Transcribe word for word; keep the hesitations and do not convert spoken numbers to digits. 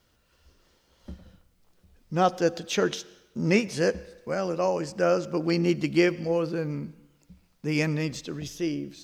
Not that the church needs it. Well, it always does, but we need to give more than the end needs to receive.